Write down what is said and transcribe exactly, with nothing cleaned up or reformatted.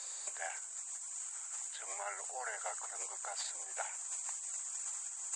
네, 정말 올해가 그런 것 같습니다.